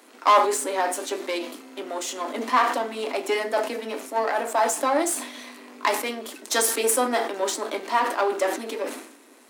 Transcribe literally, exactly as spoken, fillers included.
obviously had such a big emotional impact on me. I did end up giving it four out of five stars. I think just based on the emotional impact, I would definitely give it